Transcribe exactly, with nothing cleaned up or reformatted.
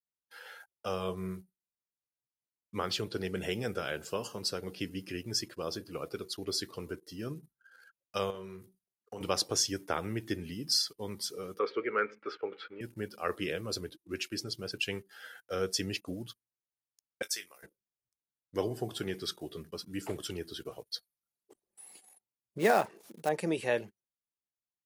Ähm, manche Unternehmen hängen da einfach und sagen, okay, wie kriegen sie quasi die Leute dazu, dass sie konvertieren? Ähm, und was passiert dann mit den Leads? Und äh, da hast du gemeint, das funktioniert mit R B M, also mit Rich Business Messaging, äh, ziemlich gut. Erzähl mal, warum funktioniert das gut und was, wie funktioniert das überhaupt? Ja, danke Michael.